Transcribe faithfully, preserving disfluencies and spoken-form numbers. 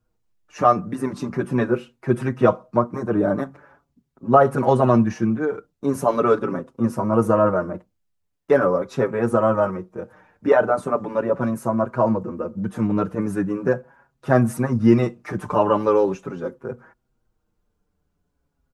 Şu an bizim için kötü nedir? Kötülük yapmak nedir yani? Light'ın o zaman düşündüğü insanları öldürmek, insanlara zarar vermek. Genel olarak çevreye zarar vermekti. Bir yerden sonra bunları yapan insanlar kalmadığında, bütün bunları temizlediğinde kendisine yeni kötü kavramları oluşturacaktı.